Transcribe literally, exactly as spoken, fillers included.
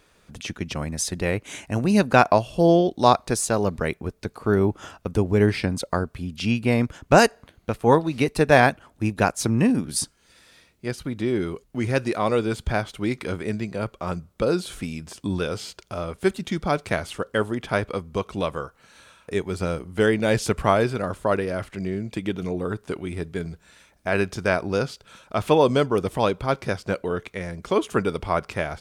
that you could join us today. And we have got a whole lot to celebrate with the crew of the Widdershins R P G game. But before we get to that, we've got some news. Yes, we do. We had the honor this past week of ending up on BuzzFeed's list of fifty-two podcasts for every type of book lover. It was a very nice surprise in our Friday afternoon to get an alert that we had been added to that list. A fellow member of the Frolic Podcast Network and close friend of the podcast,